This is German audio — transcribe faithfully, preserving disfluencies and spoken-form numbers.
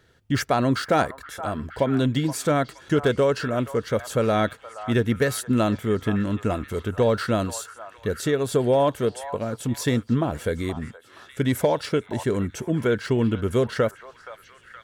Die Spannung steigt. Am kommenden Dienstag führt der Deutsche Landwirtschaftsverlag wieder die besten Landwirtinnen und Landwirte Deutschlands. Der Ceres Award wird bereits zum zehnten Mal vergeben. Für die fortschrittliche und umweltschonende Bewirtschaftung